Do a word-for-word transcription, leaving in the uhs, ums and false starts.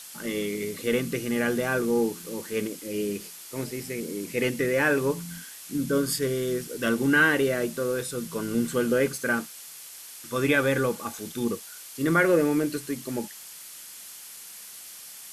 eh, gerente general de algo o gen- eh, ¿cómo se dice? Eh, gerente de algo, entonces de algún área y todo eso con un sueldo extra, podría verlo a futuro. Sin embargo, de momento estoy como